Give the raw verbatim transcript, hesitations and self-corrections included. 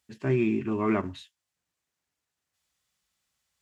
Está ahí, luego hablamos.